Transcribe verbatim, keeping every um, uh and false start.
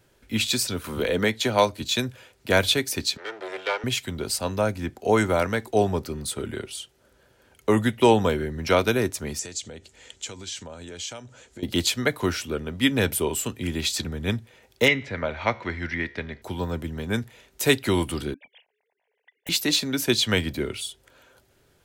İşçi sınıfı ve emekçi halk için gerçek seçimin belirlenmiş günde sandığa gidip oy vermek olmadığını söylüyoruz. Örgütlü olmayı ve mücadele etmeyi seçmek, çalışma, yaşam ve geçinme koşullarını bir nebze olsun iyileştirmenin, en temel hak ve hürriyetlerini kullanabilmenin tek yoludur dedik. İşte şimdi seçime gidiyoruz.